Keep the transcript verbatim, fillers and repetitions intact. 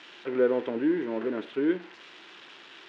Vous l'avez entendu, j'ai enlevé l'instru.